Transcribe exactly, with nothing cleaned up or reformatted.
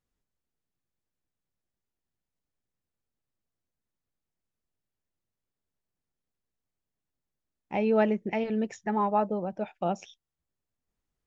ايوه الاتنين، ايوه الميكس ده مع بعضه بيبقى تحفه اصلا.